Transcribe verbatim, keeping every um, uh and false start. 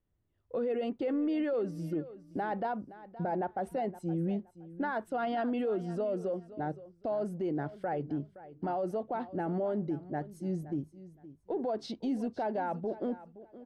Ohere nke mmiri ozuzo na-adaba na pasentị iri, na-atụ anya mmiri ozuzo ọzọ na Tọzdee na Fraịde, ma ọzọkwa na Mọnde na Tuzdee. Ụbọchị izuụka ga-abụ